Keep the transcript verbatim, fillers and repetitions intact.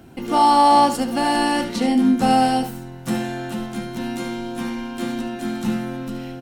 It was a virgin birth.